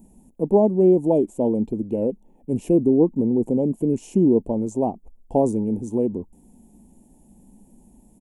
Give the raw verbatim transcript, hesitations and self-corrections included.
A broad ray of light fell into the garret, and showed the workman with an unfinished shoe upon his lap, pausing in his labor.